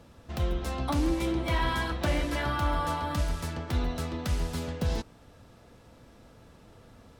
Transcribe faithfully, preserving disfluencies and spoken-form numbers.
У меня пылёт.